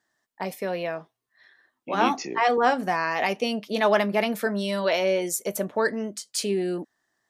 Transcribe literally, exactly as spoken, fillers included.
I feel you. You well, I love that. I think, you know, what I'm getting from you is it's important to